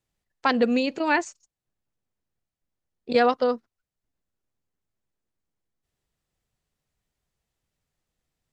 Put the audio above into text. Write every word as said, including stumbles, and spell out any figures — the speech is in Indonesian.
Pandemi itu Mas. Iya waktu